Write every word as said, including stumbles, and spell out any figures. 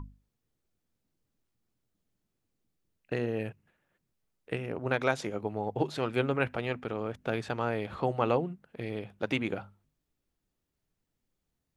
Eh, eh, una clásica, como, oh, se me olvidó el nombre en español, pero esta que se llama eh, Home Alone, eh, la típica.